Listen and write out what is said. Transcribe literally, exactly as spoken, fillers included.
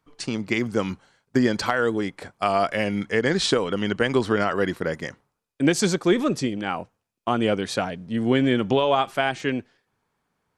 team gave them the entire week, uh, and, and it showed. I mean, the Bengals were not ready for that game. And this is a Cleveland team now on the other side. You win in a blowout fashion.